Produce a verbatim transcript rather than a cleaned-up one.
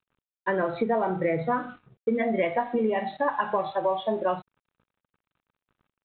en el si de l'empresa tenen dret a afiliar-se a qualsevol central.